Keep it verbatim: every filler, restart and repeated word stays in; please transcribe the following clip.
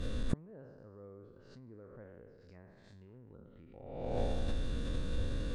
From this arose a singular prejudice against New England people.